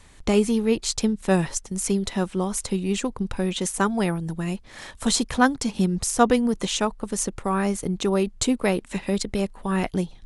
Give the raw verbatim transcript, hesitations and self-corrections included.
Daisy reached him first and seemed to have lost her usual composure somewhere on the way, for she clung to him, sobbing with the shock of a surprise and joy too great for her to bear quietly.